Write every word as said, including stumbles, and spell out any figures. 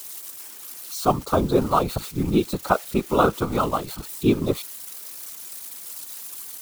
Sometimes in life you need to cut people out of your life, even if